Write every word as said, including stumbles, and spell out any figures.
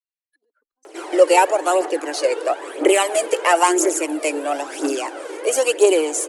lo que ha aportado este proyecto, realmente avances en tecnología. ¿Eso qué quiere decir?